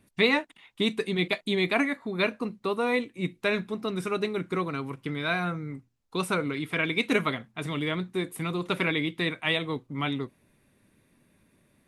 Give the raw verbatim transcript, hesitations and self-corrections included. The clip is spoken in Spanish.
fea que he visto, y me, ca- y me carga jugar con todo él y estar en el punto donde solo tengo el Croconaw porque me dan cosas verlo. Y Feraligatr es bacán. Así como literalmente, si no te gusta Feraligatr, hay algo malo.